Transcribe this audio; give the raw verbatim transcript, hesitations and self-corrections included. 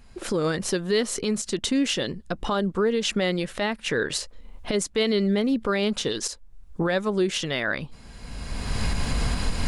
influence of this institution upon British manufactures has been in many branches revolutionary.